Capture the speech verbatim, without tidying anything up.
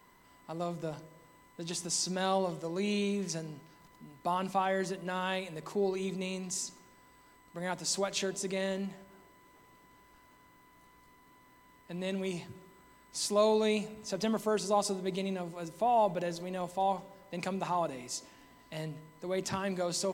I love the, the just the smell of the leaves and bonfires at night and the cool evenings. Bring out the sweatshirts again. And then we slowly, September first is also the beginning of fall, but as we know, fall, then come the holidays. And the way time goes so